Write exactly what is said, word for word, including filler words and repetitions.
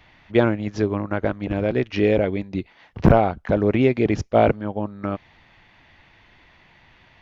Il piano inizio con una camminata leggera, quindi tra calorie che risparmio con